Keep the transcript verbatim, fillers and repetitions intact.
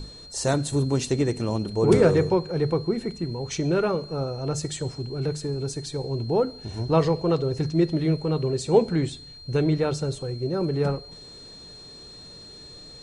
ساهمت في الفوتبول نشتكي ذاك الهاندبول. وي à l'époque à l'époque oui effectivement كشينا à la section football à la section handball l'argent qu'on a donné ثلاثمية مليون qu'on a donné c'est en plus d'un milliard cinq cents et un milliard